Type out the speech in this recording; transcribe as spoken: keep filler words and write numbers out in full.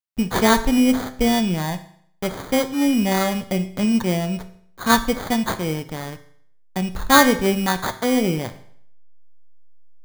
to Japanese experience was certainly known in England half a century ago, and probably much earlier.